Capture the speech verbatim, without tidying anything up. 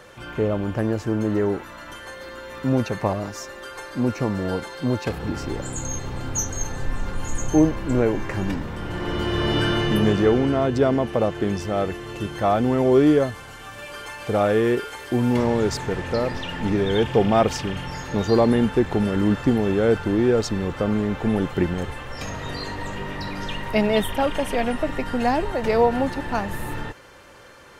que de la montaña azul me llevo mucha paz, mucho amor, mucha felicidad. Un nuevo camino. Y me llevo una llama para pensar que cada nuevo día trae un nuevo despertar y debe tomarse no solamente como el último día de tu vida, sino también como el primero. En esta ocasión en particular me llevo mucha paz,